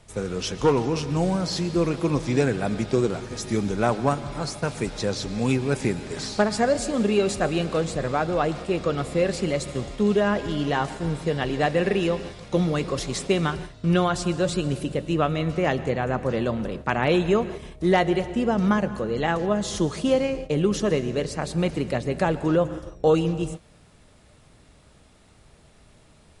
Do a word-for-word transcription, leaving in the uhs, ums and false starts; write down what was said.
de los ecólogos no ha sido reconocida en el ámbito de la gestión del agua hasta fechas muy recientes. Para saber si un río está bien conservado hay que conocer si la estructura y la funcionalidad del río como ecosistema no ha sido significativamente alterada por el hombre. Para ello, la Directiva Marco del Agua sugiere el uso de diversas métricas de cálculo o índices